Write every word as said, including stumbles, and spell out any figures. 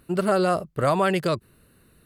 ఆంధ్రాల ప్రామాణిక.